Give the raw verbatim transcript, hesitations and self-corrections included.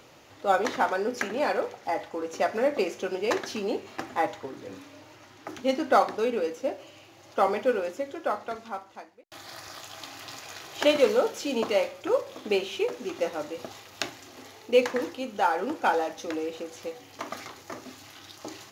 তো আমি সামান্য চিনি আরও অ্যাড করেছি, আপনারা টেস্ট অনুযায়ী চিনি অ্যাড করবেন। যেহেতু টক দই রয়েছে, টমেটো রয়েছে, একটু টক টক ভাব থাকবে, সেই জন্য চিনিটা একটু বেশি দিতে হবে। দেখুন কি দারুণ কালার চলে এসেছে।